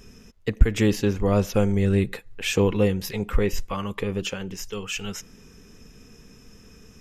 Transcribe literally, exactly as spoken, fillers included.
It produces rhizomelic short limbs, increased spinal curvature and distortion of